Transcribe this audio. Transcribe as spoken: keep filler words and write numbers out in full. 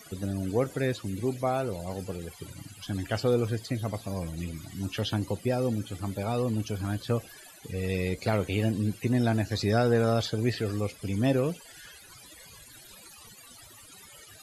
puede tener un WordPress, un Drupal o algo por el estilo. Pues en el caso de los exchanges ha pasado lo mismo. Muchos han copiado, muchos han pegado, muchos han hecho, eh, claro, que quieren, tienen la necesidad de dar servicios los primeros.